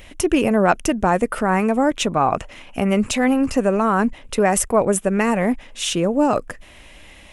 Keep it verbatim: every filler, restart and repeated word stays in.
to be interrupted by the crying of Archibald, and then turning to the lawn to ask what was the matter, she awoke.